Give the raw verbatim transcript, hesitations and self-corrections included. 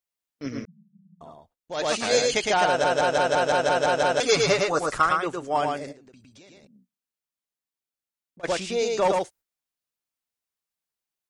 Mm-hmm. Oh. Well, well, she did kick out of that. that, that, that, that, that, that, that. She hit with kind of one in the beginning. But she did go